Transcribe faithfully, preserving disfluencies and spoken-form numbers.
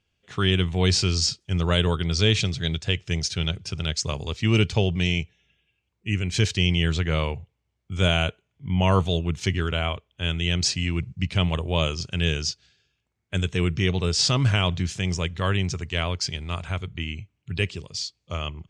creative voices in the right organizations are going to take things to a, to the next level. If you would have told me even fifteen years ago that Marvel would figure it out and the M C U would become what it was and is, and that they would be able to somehow do things like Guardians of the Galaxy and not have it be ridiculous, um,